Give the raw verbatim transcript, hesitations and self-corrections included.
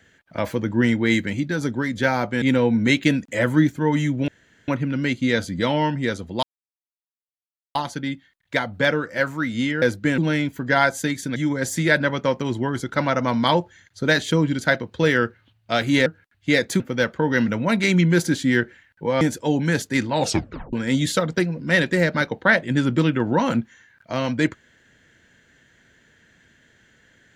uh, for the Green Wave. And he does a great job in, you know, making every throw you want, want him to make. He has the arm. He has a velocity. Got better every year. Has been playing, for God's sakes, in the U S C. I never thought those words would come out of my mouth. So that shows you the type of player uh, he had. He had two for that program. And the one game he missed this year, well, against Ole Miss, they lost it. And you start to think, man, if they had Michael Pratt and his ability to run, um, they